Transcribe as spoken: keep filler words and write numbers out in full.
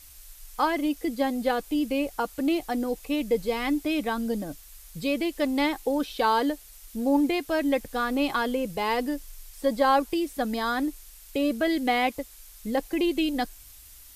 हर इक जनजाति दे अपने अनोखे डजैन ते रंग न जेह्दे कन्नै ओह् शाल, मूंढे पर लटकाने आह्‌ले बैग, सजावटी समेआन, टेबल मैट, लकड़ी दी नक